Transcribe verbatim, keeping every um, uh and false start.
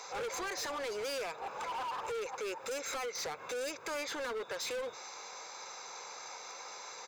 refuerza una idea este, que es falsa, que esto es una votación